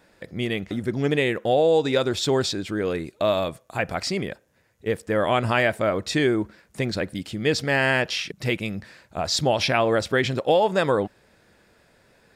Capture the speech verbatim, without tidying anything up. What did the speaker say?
meaning you've eliminated all the other sources really of hypoxemia. If they're on high F i O two, things like V Q mismatch, taking uh, small shallow respirations, all of them are